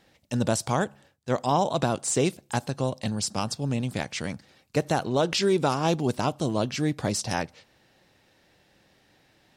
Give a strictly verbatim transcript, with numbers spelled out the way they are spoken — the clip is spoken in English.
And the best part? They're all about safe, ethical, and responsible manufacturing. Get that luxury vibe without the luxury price tag.